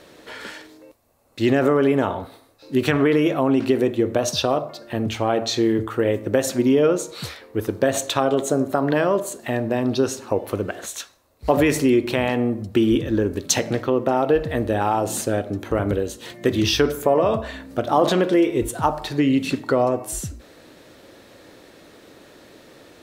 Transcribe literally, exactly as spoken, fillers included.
You never really know. You can really only give it your best shot and try to create the best videos with the best titles and thumbnails, and then just hope for the best. Obviously, you can be a little bit technical about it, and there are certain parameters that you should follow, but ultimately it's up to the YouTube gods